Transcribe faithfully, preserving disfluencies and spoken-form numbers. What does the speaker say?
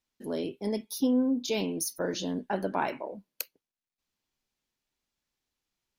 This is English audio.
in the King James Version of the Bible.